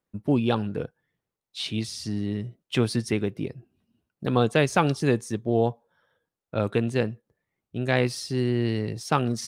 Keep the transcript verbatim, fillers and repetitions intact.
不一样的，其实就是这个点。那么在上次的直播，呃，更正，应该是上一次